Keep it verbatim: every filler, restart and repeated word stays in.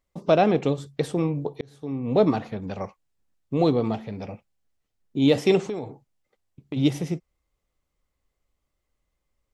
parámetros es un, es un buen margen de error, muy buen margen de error. Y así nos fuimos. Y ese